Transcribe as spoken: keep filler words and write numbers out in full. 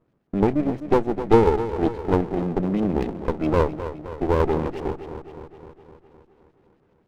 Maybe this was a bird for explaining the meaning of love to our nature.